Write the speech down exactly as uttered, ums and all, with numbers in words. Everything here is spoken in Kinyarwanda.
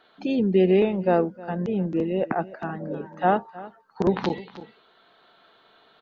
Ndimbere ngaruka Ndimbere akanyita ku ruhu